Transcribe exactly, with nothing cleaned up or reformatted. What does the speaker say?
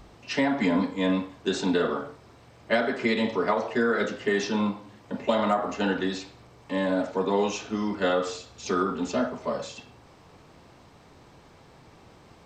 champion in this endeavor, advocating for health care, education, employment opportunities, and for those who have served and sacrificed.